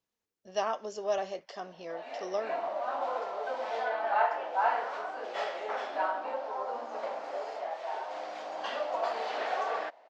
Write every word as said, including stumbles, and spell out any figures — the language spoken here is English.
That was what I had come here to learn.